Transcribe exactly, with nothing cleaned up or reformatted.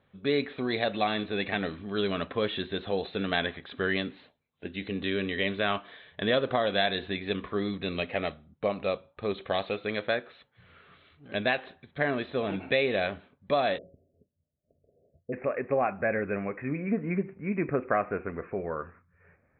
big three headlines that they kind of really want to push is this whole cinematic experience that you can do in your games now. And the other part of that is these improved and like kind of bumped up post-processing effects. And that's apparently still in beta, but it's it's a lot better than what, because you could, you could, you do post-processing before.